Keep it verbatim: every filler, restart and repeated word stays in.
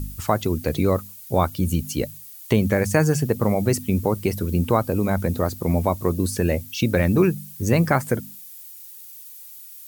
face ulterior o achiziție. Te interesează să te promovezi prin podcasturi din toată lumea pentru a-ți promova produsele și brandul? Zencastr